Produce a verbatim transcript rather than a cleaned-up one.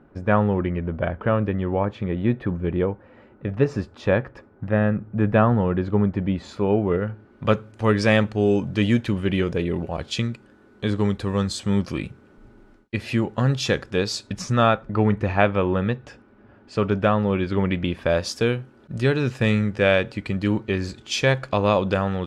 is downloading in the background and you're watching a YouTube video, if this is checked, then the download is going to be slower. But for example, the YouTube video that you're watching is going to run smoothly. If you uncheck this, it's not going to have a limit, so the download is going to be faster. The other thing that you can do is check allow download